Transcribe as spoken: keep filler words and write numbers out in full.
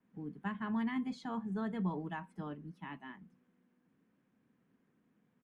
بود و همانند شاهزاده با او رفتار میکردند.